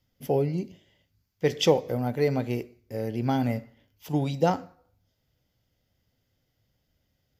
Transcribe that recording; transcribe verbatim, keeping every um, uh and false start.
fogli, perciò è una crema che eh, rimane fluida